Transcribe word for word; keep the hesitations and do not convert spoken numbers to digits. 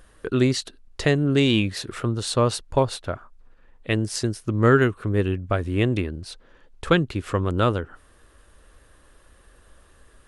at least ten leagues from the Sauce Posta, and since the murder committed by the Indians, twenty from another.